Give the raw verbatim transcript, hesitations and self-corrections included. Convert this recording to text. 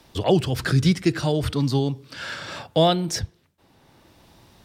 so Auto auf Kredit gekauft und so. Und